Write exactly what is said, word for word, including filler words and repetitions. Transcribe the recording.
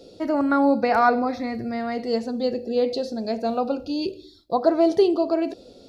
అయితే ఉన్నాము ఆల్మోస్ట్ అయితే మేమైతే ఎస్ఎంపీ అయితే క్రియేట్ చేస్తున్నాం గైస్. దాని లోపలికి ఒకరు వెళ్తే ఇంకొకరు అయితే